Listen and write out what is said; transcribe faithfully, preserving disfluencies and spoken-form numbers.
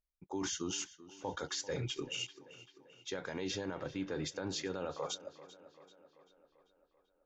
cursos poc extensos, ja que neixen a petita distància de la costa.